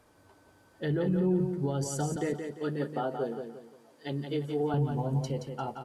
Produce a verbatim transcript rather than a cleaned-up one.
A long note was sounded on a bugle, and everyone mounted up.